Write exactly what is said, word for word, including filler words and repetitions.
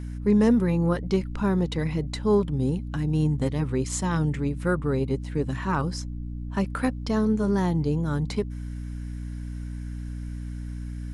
Remembering what Dick Parmiter had told me, I mean that every sound reverberated through the house, I crept down the landing on tip